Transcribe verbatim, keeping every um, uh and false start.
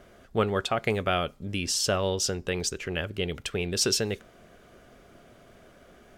when we're talking about these cells and things that you're navigating between, this is an